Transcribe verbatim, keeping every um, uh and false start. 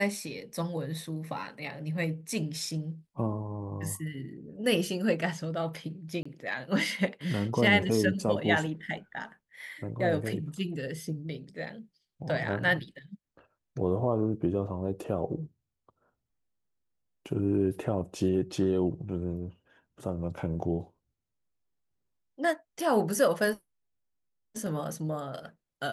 在写中文书法那样，你会静心，哦、呃，就是内心会感受到平静。这样，我觉得现在的生活压力太大，要有平静的心灵。这样，对啊，那你呢？我的话就是比较常在跳舞，就是跳街街舞，就是不知道有没有看过。那跳舞不是有分什么什么呃